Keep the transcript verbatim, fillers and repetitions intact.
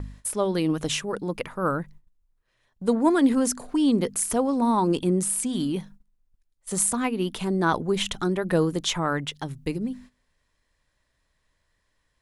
slowly and with a short look at her. "The woman who has queened so long in C. Society cannot wish to undergo the charge of bigamy."